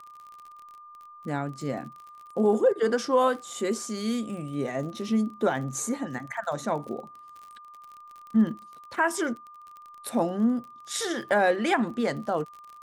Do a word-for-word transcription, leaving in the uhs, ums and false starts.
了解。我会觉得说学习语言其实短期很难看到效果。嗯，它是从质呃量变到